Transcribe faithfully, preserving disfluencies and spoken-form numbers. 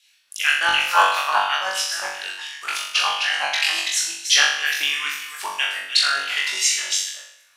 Die Annahmefrage war Arbeitsmärkte und die Jobmärkte zu Gender Theory fundamental kritisierst.